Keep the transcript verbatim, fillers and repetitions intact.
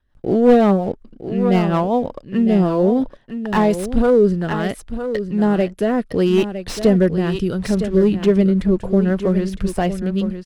Well, well now, no, no, I suppose not. I suppose not. Not exactly, not exactly, stammered Matthew, uncomfortably driven into a corner for his precise meaning.